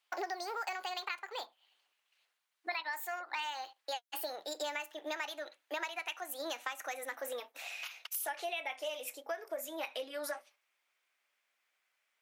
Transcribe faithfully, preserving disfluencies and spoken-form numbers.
No domingo eu não tenho nem prato pra comer. O negócio é, e assim, e, e é mais que meu marido, meu marido até cozinha, faz coisas na cozinha. Só que ele é daqueles que quando cozinha, ele usa